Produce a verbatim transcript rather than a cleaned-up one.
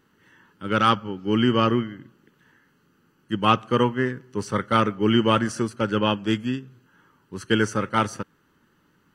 अगर आप गोली बारूद की बात करोगे तो सरकार गोलीबारी से उसका जवाब देगी, उसके लिए सरकार